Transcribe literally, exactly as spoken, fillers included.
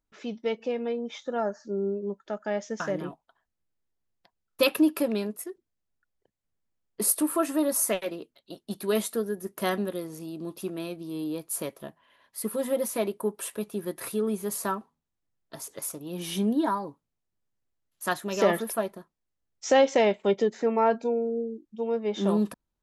o feedback é meio misturado no que toca a essa ah, série. Não. Tecnicamente, se tu fores ver a série, e, e tu és toda de câmaras e multimédia e etcétera, se fores ver a série com a perspectiva de realização, a, a série é genial. Sabes como é que certo. ela foi feita? Sei, sei, foi tudo filmado um, de uma vez só. Num